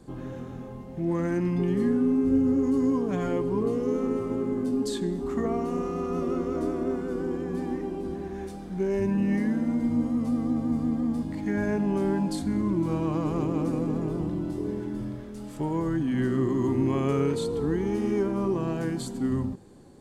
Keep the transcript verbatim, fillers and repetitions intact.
When you have learned to cry, then you can learn to love, for you must realize through